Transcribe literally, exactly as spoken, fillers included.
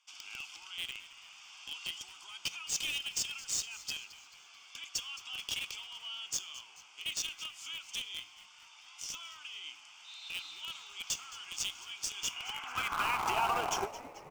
Now Brady. Looking for Gronkowski, and it's intercepted. Picked off by Kiko Alonso. He's at the fifty. thirty. And what a return as he brings this all the way back down to the twenty.